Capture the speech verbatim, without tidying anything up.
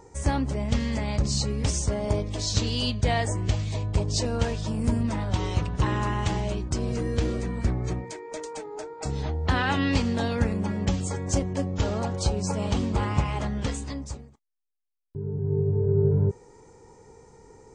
Something that you said, 'cause she doesn't get your humor like I do. I'm in the room, it's a typical Tuesday night. I'm listening to